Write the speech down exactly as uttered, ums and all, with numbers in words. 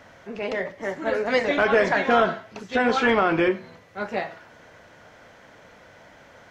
Okay, here, here. Let me do it. Okay, come on. Turn the stream on, dude. Okay.